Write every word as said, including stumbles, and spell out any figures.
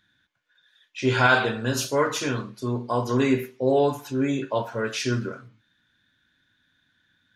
She had the misfortune to outlive all three of her children.